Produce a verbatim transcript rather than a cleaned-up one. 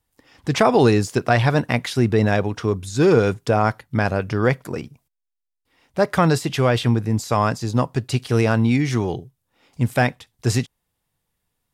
The trouble is that they haven't actually been able to observe dark matter directly. That kind of situation within science is not particularly unusual. In fact, the situation